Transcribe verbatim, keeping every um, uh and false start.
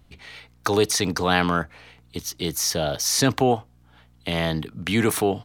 glitz and glamour. It's, it's uh, simple and beautiful,